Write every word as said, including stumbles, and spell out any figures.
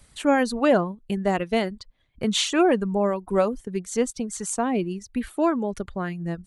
Trars will, in that event, ensure the moral growth of existing societies before multiplying them.